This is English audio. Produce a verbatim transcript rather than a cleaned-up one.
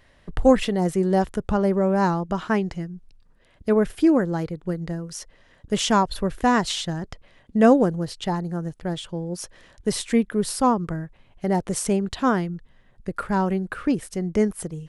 a portion as he left the Palais Royal behind him. There were fewer lighted windows. The shops were fast shut. No one was chatting on the thresholds. The street grew sombre, and at the same time the crowd increased in density.